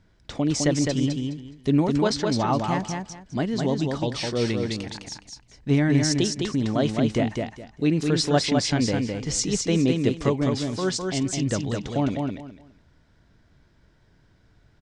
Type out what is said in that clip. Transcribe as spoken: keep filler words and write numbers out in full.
twenty seventeen, the Northwestern Wildcats might as well be called Schrodinger's cats. They are in a state between life and death, waiting for Selection Sunday to see if they make the program's first N C double A tournament.